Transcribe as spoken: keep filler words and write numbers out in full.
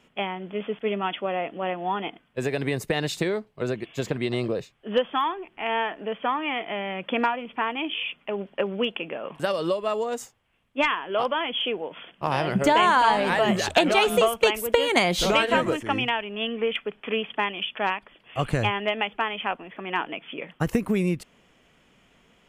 And this is pretty much what I what I wanted. Is it going to be in Spanish too, or is it just going to be in English? The song, uh, the song uh, came out in Spanish a, a week ago. Is that what Loba was? Yeah, Loba is she-wolf. Oh, I haven't heard that. Song, and J C speaks Spanish. No, this album is coming out in English with three Spanish tracks. Okay. And then my Spanish album is coming out next year. I think we need to